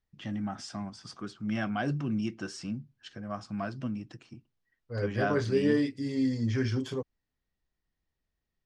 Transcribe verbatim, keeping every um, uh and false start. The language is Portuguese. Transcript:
de animação, essas coisas. Pra mim é a mais bonita, assim. Acho que é a animação mais bonita que, que É, eu já Demon vi. Slayer e Jujutsu no